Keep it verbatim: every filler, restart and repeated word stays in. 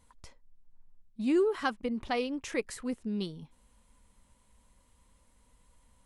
You have been playing tricks with me.